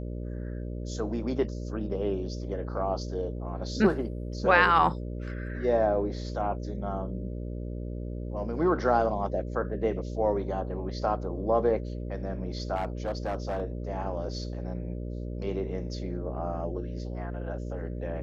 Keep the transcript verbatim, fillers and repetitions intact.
So we, we did three days to get across it, honestly. So, wow. Yeah, we stopped in, um, well, I mean, we were driving a lot that for the day before we got there, but we stopped at Lubbock, and then we stopped just outside of Dallas, and then made it into uh, Louisiana that third day.